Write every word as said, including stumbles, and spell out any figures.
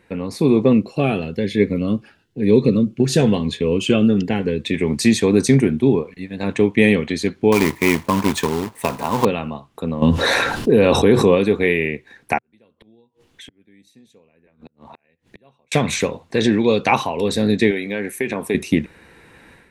可能速度更快了，但是可能有可能不像网球需要那么大的这种击球的精准度，因为它周边有这些玻璃可以帮助球反弹回来嘛，可能呃回合就可以打得比较多，是不是对于新手来讲可能还比较好上手？但是如果打好了，我相信这个应该是非常费体力。